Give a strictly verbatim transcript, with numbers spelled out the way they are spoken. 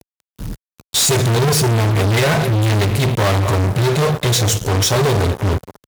Se produce una pelea y el equipo al completo es expulsado del club.